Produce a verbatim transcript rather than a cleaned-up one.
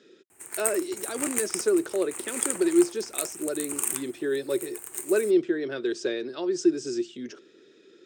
Uh, I wouldn't necessarily call it a counter, but it was just us letting the Imperium, like, letting the Imperium have their say. And obviously this is a huge